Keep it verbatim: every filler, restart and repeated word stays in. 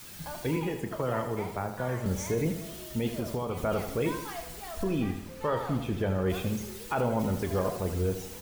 Are you here to clear out all the bad guys in the city? Make this world a better place? Please, for our future generations, I don't want them to grow up like this.